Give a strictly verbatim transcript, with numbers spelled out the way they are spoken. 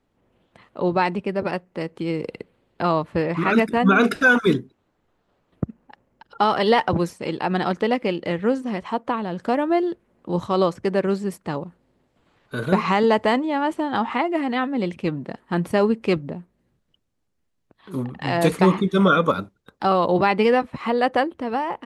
وبعد كده بقى ت- ت- اه في مع حاجة الك- مع تانية. الكامل. اه لا بص، ال- ما انا قلت لك ال- الرز هيتحط على الكراميل وخلاص كده الرز استوى. في اها. حلة تانية مثلا او حاجة هنعمل الكبدة، هنسوي الكبدة. آه ف بتاكلوا كده مع بعض؟ اه وبعد كده في حلة تالتة بقى